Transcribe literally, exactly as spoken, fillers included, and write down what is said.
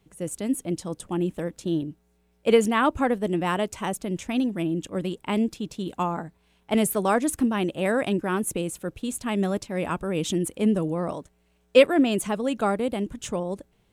existence until twenty thirteen. It is now part of the Nevada Test and Training Range, or the N T T R, and is the largest combined air and ground space for peacetime military operations in the world. It remains heavily guarded and patrolled,